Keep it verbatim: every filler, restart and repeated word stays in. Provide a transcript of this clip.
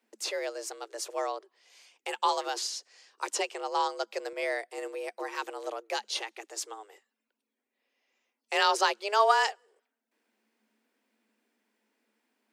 materialism of this world. And all of us are taking a long look in the mirror, and we, we're having a little gut check at this moment. And I was like, you know what?